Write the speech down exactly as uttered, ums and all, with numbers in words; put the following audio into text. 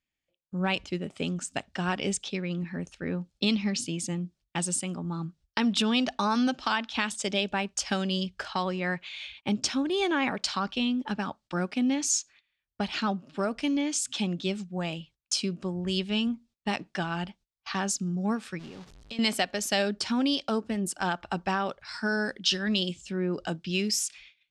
right through the things that God is carrying her through in her season as a single mom. I'm joined on the podcast today by Toni Collier, and Toni and I are talking about brokenness, but how brokenness can give way to believing that God has more for you. In this episode, Toni opens up about her journey through abuse,